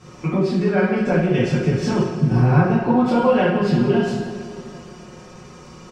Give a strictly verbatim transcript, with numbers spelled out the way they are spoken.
Por considerar metade dessa atenção, nada como trabalhar com segurança.